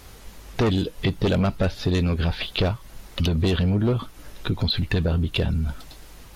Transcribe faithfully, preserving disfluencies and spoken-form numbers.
Telle était la Mappa Selenographica de Beer et Müller que consultait Barbicane.